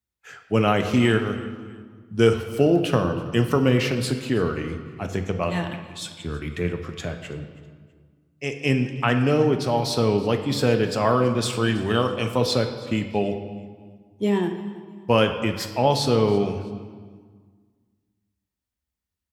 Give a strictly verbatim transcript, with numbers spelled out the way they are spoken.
When I hear the full term information security, I think about Yeah. security, data protection. A- And I know it's also, like you said, it's our industry. We're InfoSec people, Yeah. but it's also